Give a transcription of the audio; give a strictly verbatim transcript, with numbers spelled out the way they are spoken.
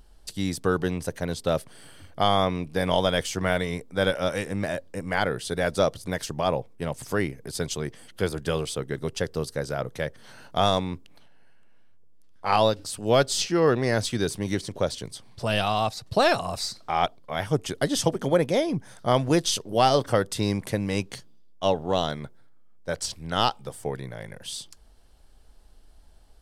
whiskeys, bourbons, that kind of stuff, um, then all that extra money, that uh, it, it matters. It adds up. It's an extra bottle, you know, for free, essentially, because their deals are so good. Go check those guys out, okay? Um, Alex, what's your, let me ask you this. Let me give you some questions. Playoffs. Playoffs. Uh, I hope. I just hope we can win a game. Um, which wild card team can make a run that's not the 49ers?